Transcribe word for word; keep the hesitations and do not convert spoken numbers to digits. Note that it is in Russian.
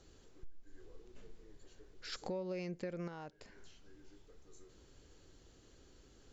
школа интернат